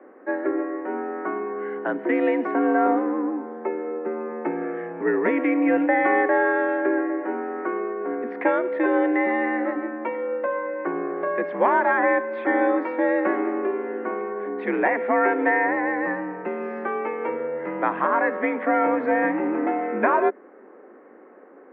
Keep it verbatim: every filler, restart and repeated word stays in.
I'm feeling so low. We're reading your letter. It's come to an end. That's what I have chosen. Too late for a mess. My heart has been frozen. Not a